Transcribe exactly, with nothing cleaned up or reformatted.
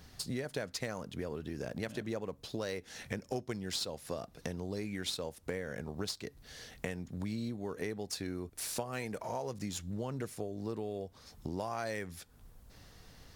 You have to have talent to be able to do that. You have to be able to play and open yourself up and lay yourself bare and risk it. And we were able to find all of these wonderful little live